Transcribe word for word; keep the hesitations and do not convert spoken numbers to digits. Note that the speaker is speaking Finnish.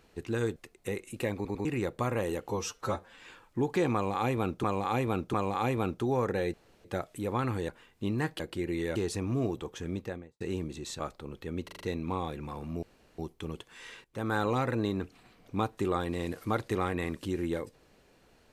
että löyt ikään kuin kirjapareja, koska lukemalla aivan, aivan, aivan tuoreita ja vanhoja, niin näkökirjoja tekee sen muutoksen, mitä meissä ihmisissä on tapahtunut ja miten maailma on muuttunut. Tämä Larnin Mattilaineen, Marttilaineen kirja